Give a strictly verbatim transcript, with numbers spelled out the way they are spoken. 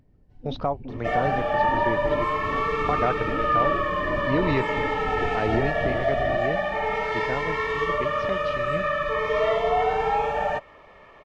uns cálculos mentais, né, que você conseguia pagar a academia e tal, e eu ia, né? Aí eu entrei na academia e tava indo bem certinho.